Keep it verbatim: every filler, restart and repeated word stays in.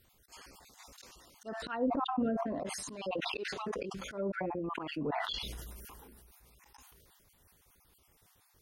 The Python wasn't a snake, it was a programming language.